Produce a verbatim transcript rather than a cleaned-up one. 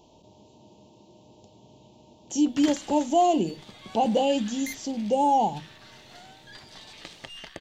Тебе сказали, подойди сюда.